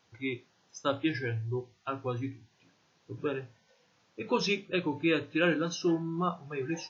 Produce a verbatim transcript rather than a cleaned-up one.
che sta piacendo a quasi tutti, va bene? E così ecco che a tirare la somma, o meglio le